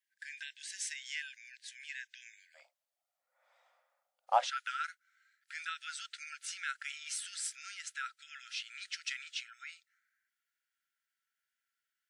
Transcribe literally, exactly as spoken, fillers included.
când adusese el mulțumire Domnului. Așadar, când a văzut mulțimea că Iisus nu este acolo și nici ucenicii lui,